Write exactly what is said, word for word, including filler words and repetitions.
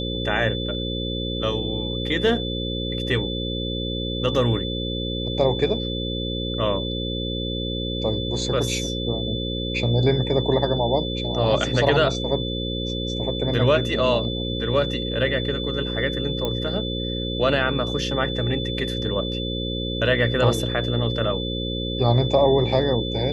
انت عارف بقى، لو كده اكتبه، ده ضروري. حتى لو كده. اه. طيب بص يا كوتش، بس يعني عشان نلم كده كل حاجة مع بعض، عشان أنا اه حاسس احنا بصراحة إن أنا كده استفدت استفدت منك دلوقتي. جدا يعني اه النهاردة. دلوقتي راجع كده كل الحاجات اللي انت قلتها، وانا يا عم هخش معاك تمرينة الكتف دلوقتي. راجع كده بس طيب الحاجات اللي انا قلتها الاول. يعني أنت أول حاجة قلتها